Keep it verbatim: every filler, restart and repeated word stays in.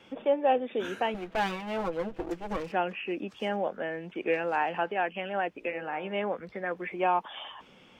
现在就是一半一半，因为我们组基本上是一天我们几个人来，然后第二天另外几个人来，因为我们现在不是要